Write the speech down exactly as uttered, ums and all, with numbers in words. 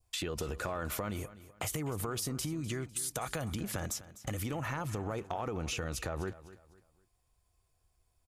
Shield to the car in front of you. As they reverse into you, you're stuck on defense. And if you don't have the right auto insurance coverage,